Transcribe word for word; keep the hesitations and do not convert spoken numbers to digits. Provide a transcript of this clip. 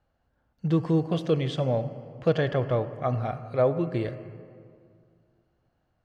दुखु खस्थ'नि समाव फोथायथावथाव आंहा रावबो गैया।